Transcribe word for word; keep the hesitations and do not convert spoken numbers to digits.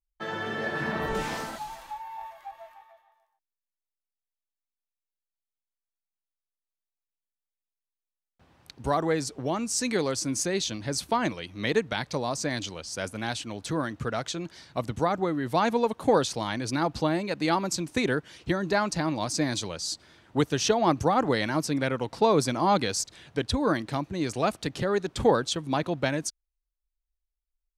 Broadway's One Singular Sensation has finally made it back to Los Angeles, as the national touring production of the Broadway revival of A Chorus Line is now playing at the Ahmanson Theater here in downtown Los Angeles. With the show on Broadway announcing that it'll close in August, the touring company is left to carry the torch of Michael Bennett's